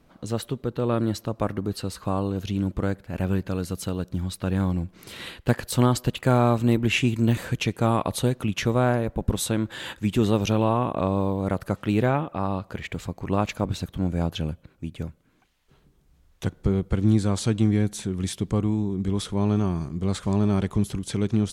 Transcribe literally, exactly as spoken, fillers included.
Zastupitelé města Pardubice schválili v říjnu projekt revitalizace letního stadionu. Tak co nás teďka v nejbližších dnech čeká a co je klíčové, je poprosím Víťu Zavřela, Radka Klíra a Krištofa Kudláčka, aby se k tomu vyjádřili. Víťo. Tak první zásadní věc v listopadu bylo schválena, byla schválena rekonstrukce letního